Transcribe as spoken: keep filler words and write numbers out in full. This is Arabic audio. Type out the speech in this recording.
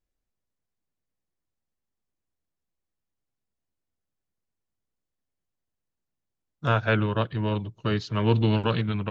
اه حلو، رأي برضه كويس. انا برضه من رأيي ان